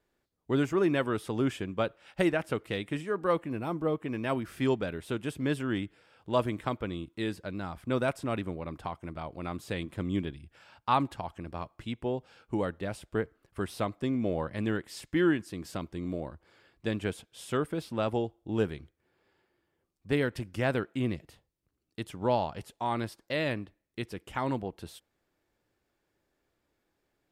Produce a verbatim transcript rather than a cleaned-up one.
where there's really never a solution. But hey, that's okay, because you're broken and I'm broken, and now we feel better. So just misery loving company is enough. No, that's not even what I'm talking about when I'm saying community. I'm talking about people who are desperate for something more, and they're experiencing something more than just surface level living. They are together in it. It's raw, it's honest, and it's accountable to